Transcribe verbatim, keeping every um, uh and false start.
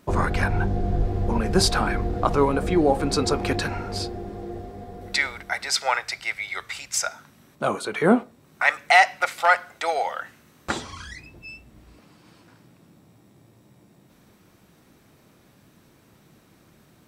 Over again. Only this time, I'll throw in a few orphans and some kittens. Dude, I just wanted to give you your pizza. Oh, is it here? I'm at the front door.